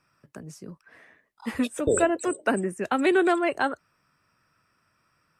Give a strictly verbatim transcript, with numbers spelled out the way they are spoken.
ったんですよ。そっから取ったんですよ。飴の名前、あの、